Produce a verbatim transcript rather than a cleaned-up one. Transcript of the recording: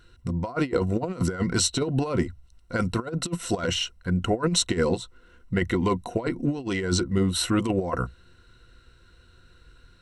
The body of one of them is still bloody, and threads of flesh and torn scales make it look quite woolly as it moves through the water.